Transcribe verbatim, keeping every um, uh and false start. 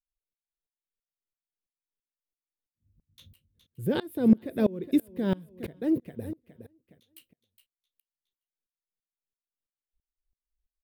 Za a samu kaɗawar iska kaɗan-kaɗan.